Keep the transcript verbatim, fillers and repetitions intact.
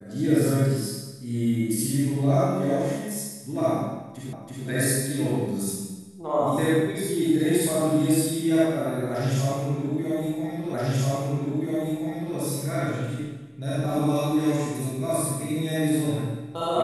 dias antes e estive do lado de Auschwitz, do lado, tipo, tipo dez quilômetros, assim. E Nossa. depois de três, quatro dias que a, a, a gente estava no grupo e alguém comentou, a gente estava no grupo e alguém comentou assim, cara, a gente, né, tava do lado de Auschwitz, nossa, quem é Arizona?